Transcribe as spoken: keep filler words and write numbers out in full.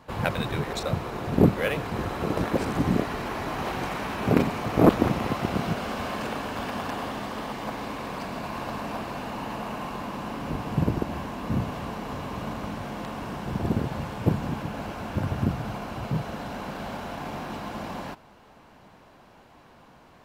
having to do it yourself. You ready?